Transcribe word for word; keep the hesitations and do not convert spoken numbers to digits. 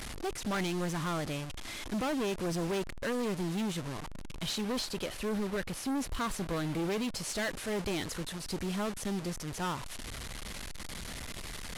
Next morning was a holiday, and Ballyache was awake earlier than usual, as she wished to get through her work as soon as possible and be ready to start for a dance which was to be held some distance off.